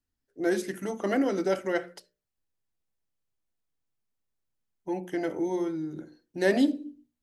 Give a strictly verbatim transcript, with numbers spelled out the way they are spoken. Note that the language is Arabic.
ناقص لي كلو كمان ولا ده آخر واحد؟ ممكن أقول ناني.